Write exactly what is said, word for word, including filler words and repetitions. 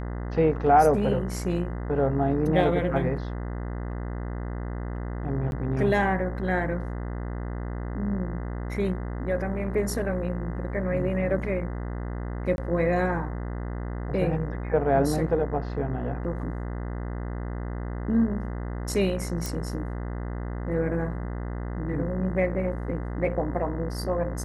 Sí, claro, pero, Sí, sí, pero no hay la dinero que pague verdad. eso, en mi opinión. Claro, claro. Mm, sí, yo también pienso lo mismo. Creo que no hay dinero que, que pueda, Esa gente eh, que no realmente sé. le apasiona ya. Lo- Mm, sí, sí, sí, sí, de verdad. Tener un nivel de, de, de compromiso